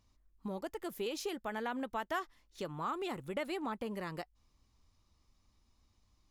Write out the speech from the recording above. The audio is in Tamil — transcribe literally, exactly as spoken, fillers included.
முகத்துக்கு ஃபேஷியல் பண்ணலாம்னு பாத்தா என் மாமியார் விடவே மாட்டேங்கறாங்க.